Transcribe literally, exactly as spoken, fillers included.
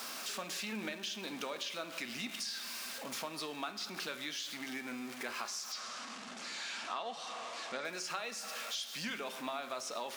Von vielen Menschen in Deutschland geliebt und von so manchen Klavierspielerinnen gehasst. Auch, weil wenn es heißt, spiel doch mal was auf